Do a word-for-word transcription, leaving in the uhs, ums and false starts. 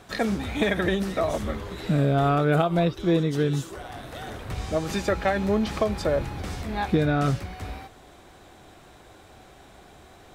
Mehr Wind, aber. Ja, wir haben echt wenig Wind. Aber es ist ja kein Wunschkonzert. Ja. Genau.